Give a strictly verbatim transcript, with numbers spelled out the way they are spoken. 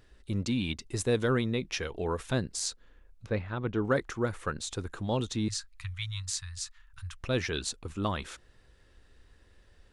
Indeed, is their very nature or offence. They have a direct reference to the commodities, conveniences, and pleasures of life.